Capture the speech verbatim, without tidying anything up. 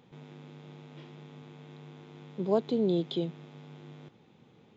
вот и ники